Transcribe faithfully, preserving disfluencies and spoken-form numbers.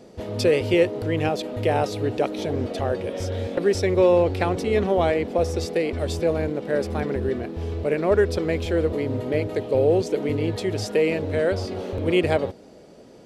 to hit greenhouse gas reduction targets. Every single county in Hawaii plus the state are still in the Paris Climate Agreement. But in order to make sure that we make the goals that we need to to stay in Paris, we need to have a